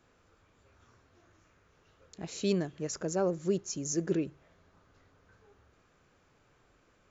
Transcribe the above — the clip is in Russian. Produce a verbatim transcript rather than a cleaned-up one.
афина я сказала выйти из игры